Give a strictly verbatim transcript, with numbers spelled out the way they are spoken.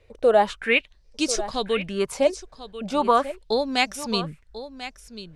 যুক্তরাষ্ট্রের কিছু খবর দিয়েছেন জোবফ ও ম্যাক্সমিন।